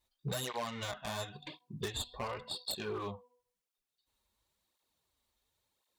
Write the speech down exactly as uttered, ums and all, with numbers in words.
Then you want to add this part to